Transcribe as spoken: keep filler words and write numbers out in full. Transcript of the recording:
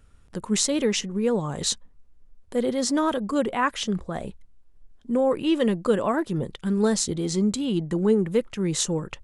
The Crusader should realize that it is not a good action play, nor even a good argument unless it is indeed the winged victory sort.